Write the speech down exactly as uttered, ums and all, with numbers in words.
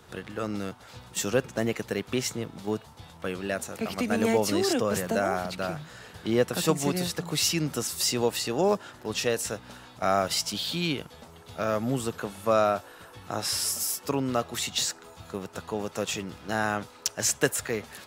определенную сюжет, на некоторые песни будут появляться там одна любовная история. Да, да. И это как все интересно. Будет такой синтез всего-всего. Получается, э, стихи, э, музыка в э, струнно-акустического такого-то очень э, эстетской